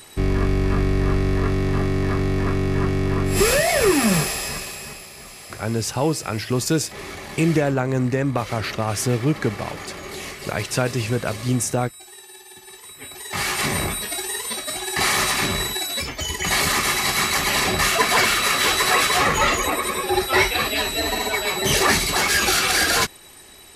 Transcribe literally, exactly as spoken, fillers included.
Eines Hausanschlusses in der langen Dembacher Straße rückgebaut. Gleichzeitig wird ab Dienstag